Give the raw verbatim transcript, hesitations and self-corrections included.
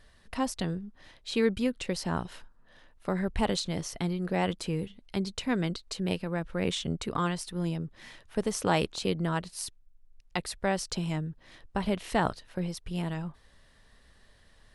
custom, she rebuked herself for her pettishness and ingratitude, and determined to make a reparation to honest William for the slight she had not ex- expressed to him, but had felt for his piano.